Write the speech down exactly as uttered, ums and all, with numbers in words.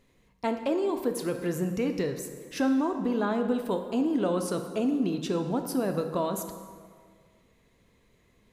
and any of its representatives shall not be liable for any loss of any nature whatsoever caused